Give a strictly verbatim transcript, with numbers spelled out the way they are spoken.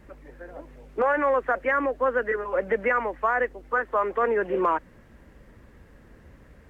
Noi non lo sappiamo cosa devo, dobbiamo fare con questo Antonio Di Maio.